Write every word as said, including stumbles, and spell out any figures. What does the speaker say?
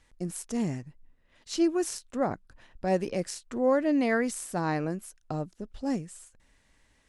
Instead, she was struck by the extraordinary silence of the place.